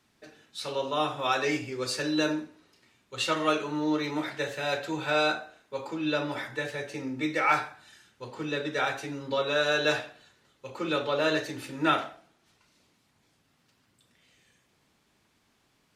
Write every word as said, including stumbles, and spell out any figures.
صلى الله عليه وسلم وشر الأمور محدثاتها وكل محدثة بدعة وكل بدعة ضلالة وكل ضلالة في النار.